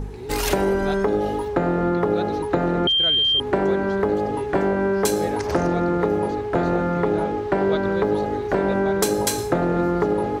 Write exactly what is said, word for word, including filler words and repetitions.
que los datos, que los datos intertrimestrales son muy buenos en Castilla y León, superan cuatro veces en tasa de actividad, cuatro veces en reducción del paro.